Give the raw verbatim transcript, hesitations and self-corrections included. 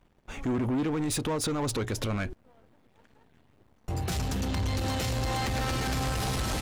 и урегулирования ситуации на востоке страны.